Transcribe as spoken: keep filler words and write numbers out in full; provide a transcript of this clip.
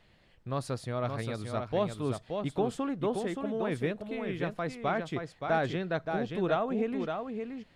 Nossa Senhora, Nossa Rainha, Senhora, dos Apóstolos, Rainha dos Apóstolos, e consolidou-se aí como um evento que já faz parte da agenda cultural e religiosa.